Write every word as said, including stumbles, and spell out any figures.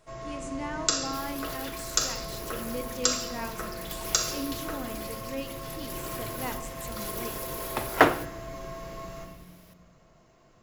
He is now lying outstretched in midday drowsiness, enjoying the great peace that rests on the lake.